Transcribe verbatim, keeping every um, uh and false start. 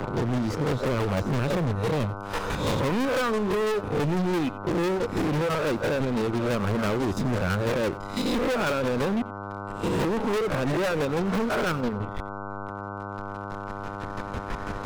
고민이 있을 거라고 말씀을 하셨는데, 건강도 고민이 있고 일화가 있다는 얘기가 많이 나오고 있습니다. 그러니까 쉽게 말하면은 결국 그걸 반대하면은 항상